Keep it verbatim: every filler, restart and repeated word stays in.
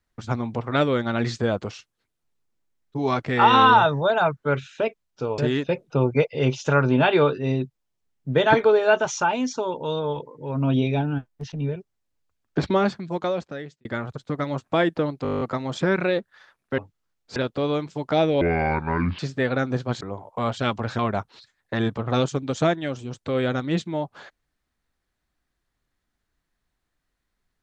Pues ando un posgrado en análisis de datos. ¿Tú a qué? Ah, buena, perfecto, Sí, perfecto, qué extraordinario. Eh, ¿ven tú- algo de data science o, o- o no llegan a ese nivel? es más enfocado a estadística. Nosotros tocamos Python, tocamos R, pero, pero todo enfocado a análisis de grandes bases. O sea, por ejemplo, ahora, el posgrado son dos años, yo estoy ahora mismo